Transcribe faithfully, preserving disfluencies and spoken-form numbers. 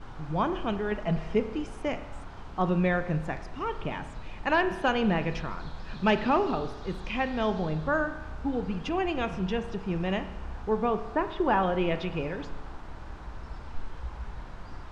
one hundred fifty-six of American Sex Podcast, and I'm Sunny Megatron. My co-host is Ken Melvoin Burr, who will be joining us in just a few minutes. We're both sexuality educators,